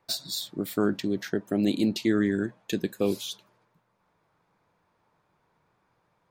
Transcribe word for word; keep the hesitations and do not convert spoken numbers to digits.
referred to a trip from the interior to the coast.